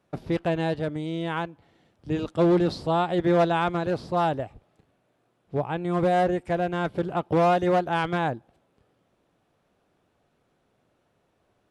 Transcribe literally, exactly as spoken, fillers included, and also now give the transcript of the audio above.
وفقنا جميعا للقول الصائب والعمل الصالح، وأن يبارك لنا في الأقوال والأعمال.